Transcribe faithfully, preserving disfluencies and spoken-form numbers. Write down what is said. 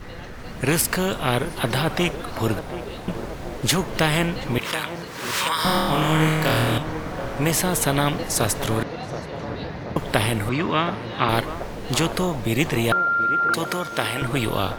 ᱨᱟᱹᱥᱠᱟᱹ ᱟᱨ ᱟᱫᱷᱟᱛᱢᱤᱠ ᱯᱷᱩᱨᱜᱟᱹᱞ ᱡᱷᱩᱸᱠ ᱛᱟᱦᱮᱱ ᱢᱤᱫᱴᱟᱝ ᱚᱱᱚᱬᱦᱮ ᱠᱟᱹᱦᱱᱤ ᱢᱮᱥᱟ ᱥᱟᱱᱟᱢ ᱥᱟᱥᱛᱨᱚ ᱨᱮ ᱛᱟᱦᱮᱱ ᱦᱩᱭᱩᱜᱼᱟ ᱟᱨ ᱡᱚᱛᱚ ᱵᱤᱨᱤᱫ ᱨᱮᱭᱟᱜ ᱥᱚᱫᱚᱨ ᱛᱟᱦᱮᱱ ᱦᱩᱭᱩᱜᱼᱟ।